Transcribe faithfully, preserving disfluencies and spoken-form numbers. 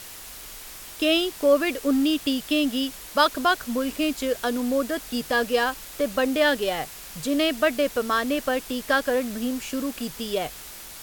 केईं कोविड उन्नी टीकें गी बक्ख बक्ख मुल्खें च अनुमोदत कीता गेआ ते बंडेआ गेआ ऐ, जि'नें बड्डे पैमाने पर टीकाकरण म्हीम शुरू कीती ऐ।